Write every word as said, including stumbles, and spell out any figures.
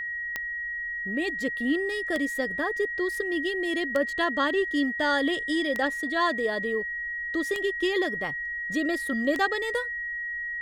में जकीन नेईं करी सकदा जे तुस मिगी मेरे बजटा बाह्‌री कीमता आह्‌ले हीरे दा सुझाऽ देआ दे ओ! तुसें गी केह् लगदा ऐ जे में सुन्ने दा बने दां?